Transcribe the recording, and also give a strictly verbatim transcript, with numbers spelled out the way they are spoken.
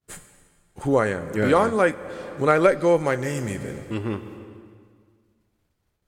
who I am. Yeah, Beyond yeah. like, when I let go of my name even, mm-hmm.